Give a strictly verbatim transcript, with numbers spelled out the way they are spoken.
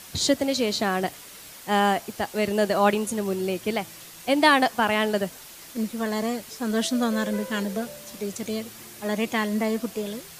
വർഷത്തിന് ശേഷമാണ് വരുന്നത് ഓഡിയൻസിന് മുന്നിലേക്ക് അല്ലേ? എന്താണ് പറയാനുള്ളത്? എനിക്ക് വളരെ സന്തോഷം തോന്നാറുണ്ട് കാണുമ്പോൾ. ചെറിയ ചെറിയ വളരെ ടാലൻ്റായ കുട്ടികൾ